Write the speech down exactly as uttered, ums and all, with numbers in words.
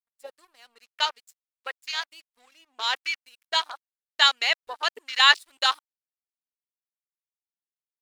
ਜਦੋਂ ਮੈਂ ਅਮਰੀਕਾ ਵਿੱਚ ਬੱਚਿਆਂ ਦੀ ਗੋਲੀ ਮਾਰਦੇ ਦੇਖਦਾ ਹਾਂ ਤਾਂ ਮੈਂ ਬਹੁਤ ਨਿਰਾਸ਼ ਹੁੰਦਾ ਹਾਂ।